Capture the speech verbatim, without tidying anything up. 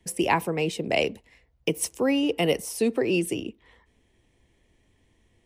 It's the Affirmation Babe. It's free and it's super easy.